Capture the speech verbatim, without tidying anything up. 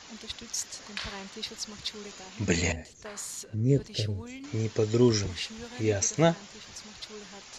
unterstützt den Verein Tierschutz macht Schule dahingehend, dass für die Schulen, Broschüre, die der Verein Tierschutz macht Schule hat,